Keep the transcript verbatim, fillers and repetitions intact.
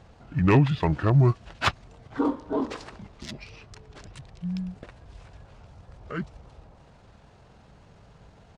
He knows it's on camera. Hey.